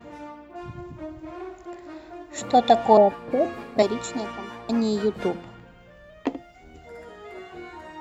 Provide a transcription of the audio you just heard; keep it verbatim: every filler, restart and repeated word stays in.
Что такое топ вторичной компании YouTube?